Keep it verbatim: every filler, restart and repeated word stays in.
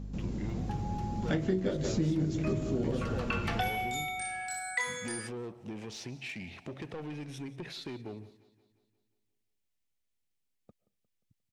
I think I've seen this before. Deva, deva sentir, porque talvez eles nem percebam.